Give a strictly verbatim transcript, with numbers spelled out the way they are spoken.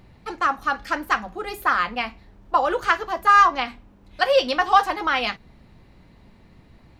ทำตามความคำสั่งของผู้โดยสารไงบอกว่าลูกค้าคือพระเจ้าไงแล้วที่อย่างนี้มาโทษฉันทำไมอ่ะ